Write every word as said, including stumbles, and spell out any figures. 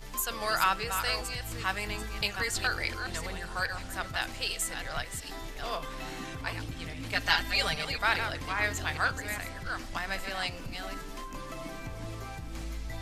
Some more obvious things, having increased heart rate. You know, when your heart picks up that pace and you're like, oh, I, you know, you get that feeling in your body, like, why is my heart racing? Why am I feeling, you know, like,